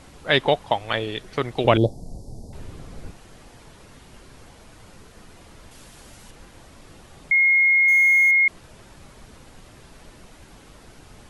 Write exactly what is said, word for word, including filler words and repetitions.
ไอ้ก๊กของไอ้ซุนกวนเลย